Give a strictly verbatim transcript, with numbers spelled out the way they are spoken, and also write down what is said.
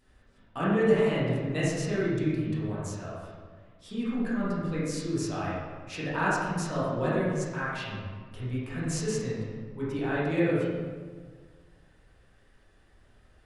Under the head necessary duty to oneself, he who contemplates suicide should ask himself whether his action can be consistent with the idea of